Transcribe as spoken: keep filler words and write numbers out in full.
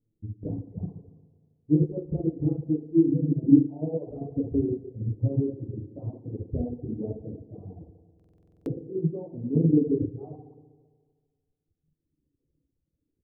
This upcoming concert season will be all about the booth and the coverage of the South of the West and Western side. The seasonal and limited edition